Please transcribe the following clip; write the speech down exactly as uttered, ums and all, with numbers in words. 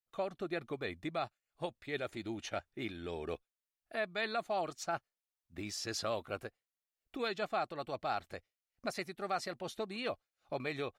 corto di argomenti, ma ho piena fiducia in loro. È bella forza, disse Socrate. Tu hai già fatto la tua parte, ma se ti trovassi al posto mio, o meglio,